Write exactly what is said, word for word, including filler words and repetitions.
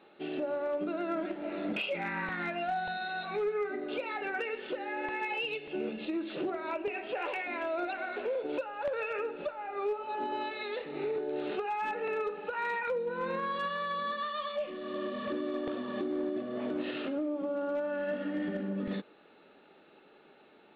Summer cattle gathered in sight, just running to hell, far, far away, far, far away, far away.